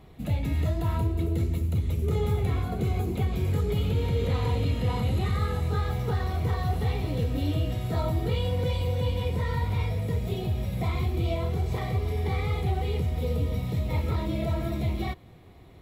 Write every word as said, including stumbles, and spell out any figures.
เป็นพลังเมื่อเรารวมกันตรงนี้รายรายยาฟักฟ้าเผาไฟอย่างนี้ส่งวิ่งวิ่งวิ่งให้เธอเห็นสักทีแสงเดียวของฉันแม้จะริบหรี่แต่คราวนี้เรารวมกัน